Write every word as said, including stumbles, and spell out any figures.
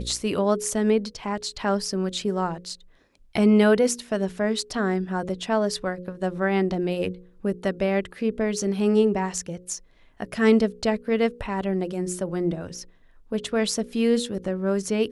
the old semi-detached house in which he lodged, and noticed for the first time how the trellis work of the veranda made, with the bared creepers and hanging baskets, a kind of decorative pattern against the windows, which were suffused with a roseate